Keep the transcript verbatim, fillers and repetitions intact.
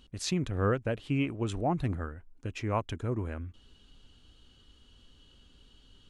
It seemed to her that he was wanting her, that she ought to go to him.